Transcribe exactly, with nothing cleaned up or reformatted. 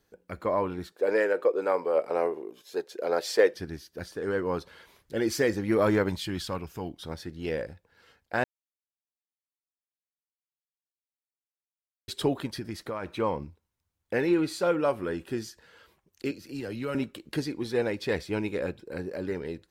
I got hold of this, and then I got the number, and I said, and I said to this, I said, whoever it was, and it says, "Are you, are you having suicidal thoughts?" And I said, "Yeah." And I was talking to this guy, John, and he was so lovely because it's, you know, you only because it was N H S, you only get a, a, a limited